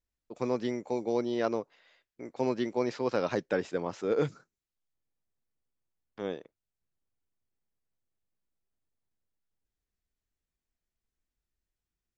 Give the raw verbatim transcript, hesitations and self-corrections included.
この銀行に、あの、この銀行に捜査が入ったりしてます。はい。